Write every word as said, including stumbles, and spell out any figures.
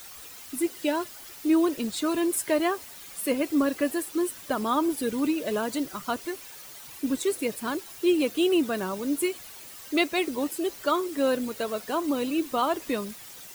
زِ کیٛاہ میون انشورنس کریا صحت مرکزس منٛز تمام ضروری علاجن احاطہٕ؟ بہٕ چھس یژھان یہ یقینی بناون ز مےٚ پیٹھ گوٚژھ نہٕ کانٛہہ غیر متوقع مٲلی بار پیون۔